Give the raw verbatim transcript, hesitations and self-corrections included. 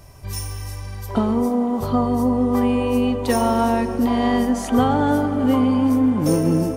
Oh, holy darkness loving